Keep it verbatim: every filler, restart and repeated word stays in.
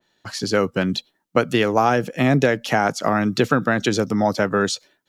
box is opened, but the alive and dead cats are in different branches of the multiverse